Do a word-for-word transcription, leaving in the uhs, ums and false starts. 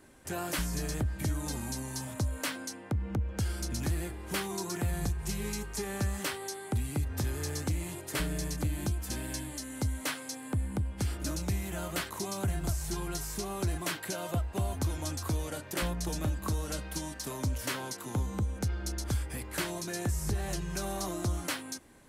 tasse più, neppure di te, di te, di te, di te. Non mirava il cuore ma solo il sole, mancava poco ma ancora troppo, ma ancora tutto un gioco. È come se non